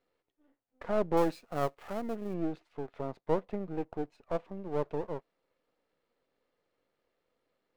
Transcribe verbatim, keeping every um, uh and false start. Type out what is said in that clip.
Carboys are primarily used for transporting liquids, often water or